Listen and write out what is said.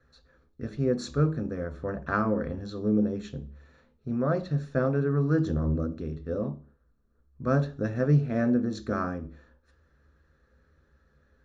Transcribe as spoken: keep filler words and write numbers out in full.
If he had spoken there for an hour in his illumination, he might have founded a religion on Ludgate Hill. But the heavy hand of his guide